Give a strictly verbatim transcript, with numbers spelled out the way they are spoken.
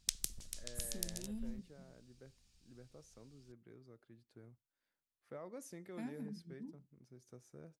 É referente Sim. à liber- libertação dos hebreus, eu acredito eu. Foi algo assim que eu li a Uhum. respeito, não sei se tá certo.